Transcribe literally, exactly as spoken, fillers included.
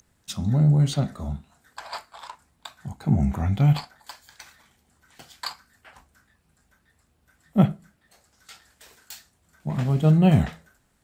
somewhere. Where's that gone? Oh, come on, Grandad. Huh. What have I done there?